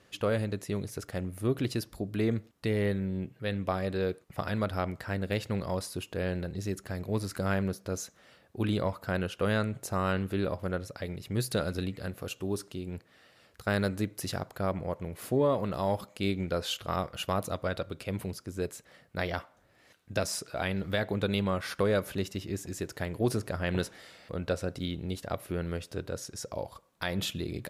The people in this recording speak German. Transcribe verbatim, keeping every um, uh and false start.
Steuerhinterziehung ist das kein wirkliches Problem, denn wenn beide vereinbart haben, keine Rechnung auszustellen, dann ist jetzt kein großes Geheimnis, dass Uli auch keine Steuern zahlen will, auch wenn er das eigentlich müsste. Also liegt ein Verstoß gegen dreihundertsiebzig Abgabenordnung vor und auch gegen das Stra- Schwarzarbeiterbekämpfungsgesetz. Naja, dass ein Werkunternehmer steuerpflichtig ist, ist jetzt kein großes Geheimnis und dass er die nicht abführen möchte, das ist auch einschlägig.